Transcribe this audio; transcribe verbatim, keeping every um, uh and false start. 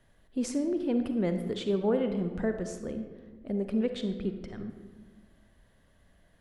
He soon became convinced that she avoided him purposely, and the conviction piqued him.